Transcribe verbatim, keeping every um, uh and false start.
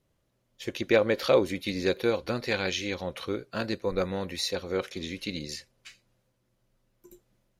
Ce qui permettra aux utilisateurs d'interagir entre eux indépendamment du serveur qu'ils utilisent.